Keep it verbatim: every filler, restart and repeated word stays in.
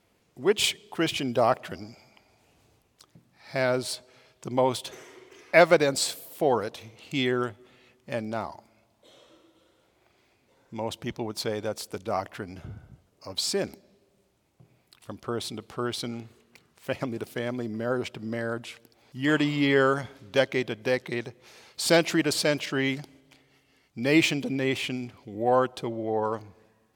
Which Christian doctrine has the most evidence for it here and now? Most people would say that's the doctrine of sin. From person to person, family to family, marriage to marriage, year to year, decade to decade, century to century, nation to nation, war to war,